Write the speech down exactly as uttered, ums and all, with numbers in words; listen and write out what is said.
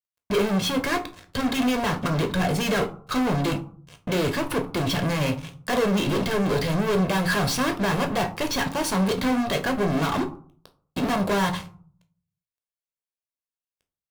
Địa hình chia cắt, thông tin liên lạc bằng điện thoại di động không ổn định. Để khắc phục tình trạng này, các đơn vị viễn thông ở Thái Nguyên đang khảo sát và lắp đặt các trạm phát sóng viễn thông tại các vùng lõm. Những năm qua,